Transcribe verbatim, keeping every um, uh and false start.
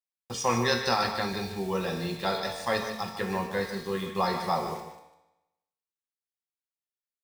Perfformiad da ganddyn nhw eleni gael effaith ar gefnogaeth y ddwy blaid fawr.